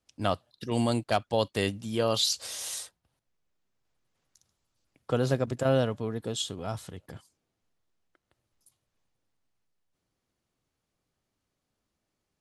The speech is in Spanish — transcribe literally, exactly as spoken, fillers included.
No, Truman Capote, Dios. ¿Cuál es la capital de la República de Sudáfrica?